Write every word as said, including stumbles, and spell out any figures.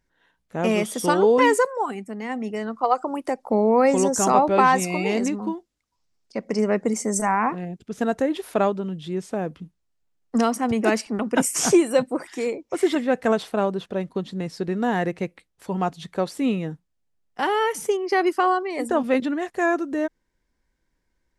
Caso É, você só não soe, pesa muito, né, amiga? Não coloca muita coisa, colocar um só o papel básico mesmo, higiênico. que é pre- vai precisar. É, tô pensando até ir de fralda no dia, sabe? Nossa, amiga, eu acho que não precisa, porque. Você já viu aquelas fraldas para incontinência urinária, que é formato de calcinha? Ah, sim, já vi falar Então, mesmo. vende no mercado dela.